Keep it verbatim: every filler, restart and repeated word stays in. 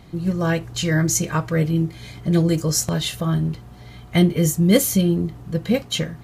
you like G R M C operating an illegal slush fund and is missing the picture.